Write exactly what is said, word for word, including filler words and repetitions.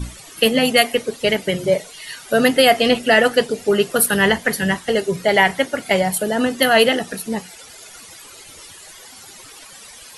qué es la idea que tú quieres vender. Obviamente ya tienes claro que tu público son a las personas que les gusta el arte, porque allá solamente va a ir a las personas